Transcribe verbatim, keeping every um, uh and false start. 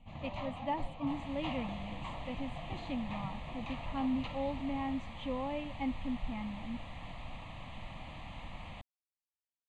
It was thus in his later years that his fishing rod had become the old man's joy and companion.